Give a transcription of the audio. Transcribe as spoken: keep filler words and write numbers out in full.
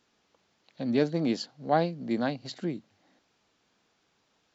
and the other thing is why deny history